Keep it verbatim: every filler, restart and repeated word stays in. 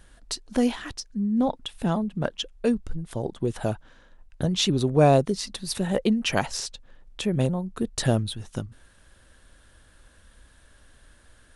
They had not found much open fault with her, and she was aware that it was for her interest to remain on good terms with them.